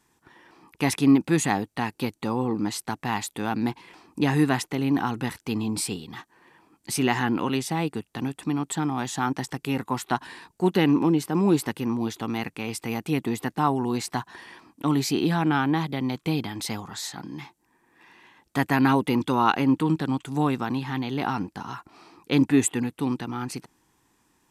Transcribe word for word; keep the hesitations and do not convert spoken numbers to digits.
Käskin pysäyttää Kettöholmesta päästyämme ja hyvästelin Albertinin siinä. Sillä hän oli säikyttänyt minut sanoessaan tästä kirkosta, kuten monista muistakin muistomerkeistä ja tietyistä tauluista, olisi ihanaa nähdä ne teidän seurassanne. Tätä nautintoa en tuntenut voivani hänelle antaa. En pystynyt tuntemaan sitä.